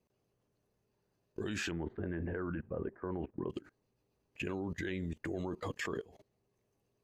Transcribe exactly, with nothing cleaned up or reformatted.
Rawson was then inherited by the colonel's brother, General James Dormer Cottrell.